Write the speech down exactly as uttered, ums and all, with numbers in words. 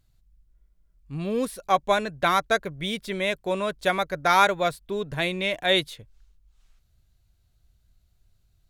मूस अपन दाँतक बीचमे कोनो चमकदार वस्तु धयने अछि।